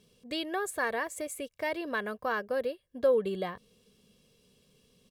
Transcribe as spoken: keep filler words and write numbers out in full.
ଦିନସାରା ସେ ଶିକାରୀମାନଙ୍କ ଆଗରେ ଦୌଡ଼ିଲା ।